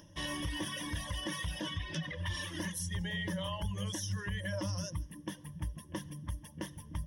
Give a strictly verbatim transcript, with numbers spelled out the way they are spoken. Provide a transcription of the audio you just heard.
You see me on the street.